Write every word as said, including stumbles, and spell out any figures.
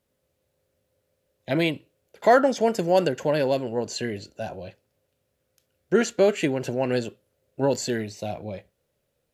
I mean, the Cardinals wouldn't have won their twenty eleven World Series that way. Bruce Bochy wouldn't have won his World Series that way.